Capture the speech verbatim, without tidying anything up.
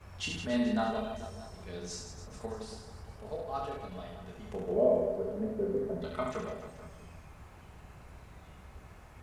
Cheatman did not like that because, of course, the whole object in light, the people below, were to make their victims uncomfortable.